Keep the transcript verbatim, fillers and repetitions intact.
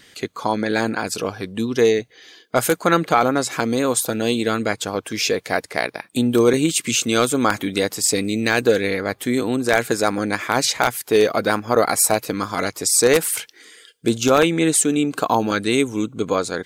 که کاملا از راه دوره و فکر کنم تا الان از همه استانهای ایران بچه ها توی شرکت کردن. این دوره هیچ پیش نیاز و محدودیت سنی نداره و توی اون ظرف زمان هشت هفته آدم ها رو از سطح مهارت صفر به جایی میرسونیم که آماده ورود به بازار